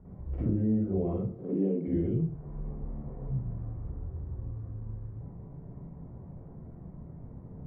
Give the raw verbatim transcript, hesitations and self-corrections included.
Plus loin, virgule.